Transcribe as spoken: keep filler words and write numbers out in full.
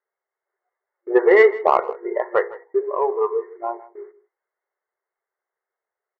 In the various part of the effort, swim over with nicely.